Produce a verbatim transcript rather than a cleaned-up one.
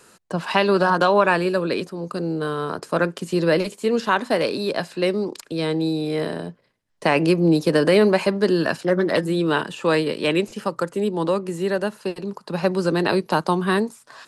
طب حلو، ده هدور عليه لو لقيته. ممكن آه، اتفرج كتير، بقالي كتير مش عارفة الاقي افلام يعني آه، تعجبني كده. دايما بحب الافلام القديمة شوية. يعني انتي فكرتيني بموضوع الجزيرة ده، في فيلم كنت بحبه زمان قوي بتاع توم هانكس.